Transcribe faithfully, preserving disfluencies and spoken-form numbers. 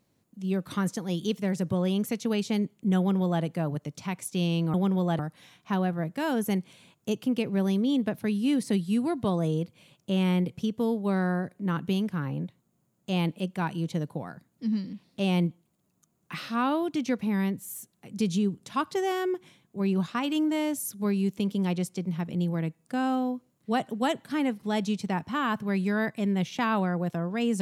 you're constantly, if there's a bullying situation, no one will let it go with the texting, or no one will let her, however it goes. And it can get really mean. But for you, so you were bullied and people were not being kind, and it got you to the core. Mm-hmm. And how did your parents, did you talk to them? Were you hiding this? Were you thinking I just didn't have anywhere to go? What what kind of led you to that path where you're in the shower with a razor